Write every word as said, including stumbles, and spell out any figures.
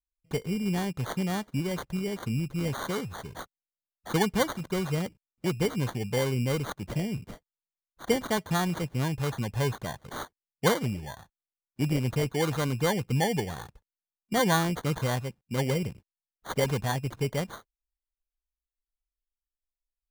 to eighty-nine percent off U S P S and U P S services. So when postage goes up, your business will barely notice the change. Stamps dot com is like your own personal post office, wherever you are. You can even take orders on the go with the mobile app. No lines, no traffic, no waiting. Schedule package pickups,